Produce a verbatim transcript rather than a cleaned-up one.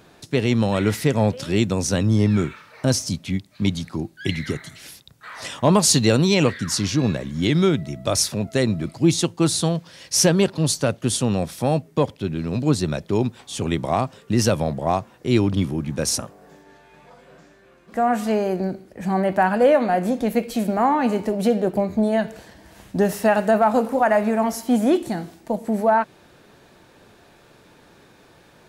Expériment à le faire entrer dans un I M E, Institut médico-éducatif. En mars dernier, alors qu'il séjourne à l'I M E des Basses-Fontaines de Crouy-sur-Cosson, sa mère constate que son enfant porte de nombreux hématomes sur les bras, les avant-bras et au niveau du bassin. Quand j'en ai, ai parlé, on m'a dit qu'effectivement, ils étaient obligés de le contenir, de faire, d'avoir recours à la violence physique pour pouvoir